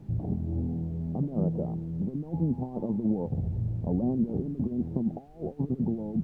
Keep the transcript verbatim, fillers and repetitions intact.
America, the melting pot of the world, a land where immigrants from all over the globe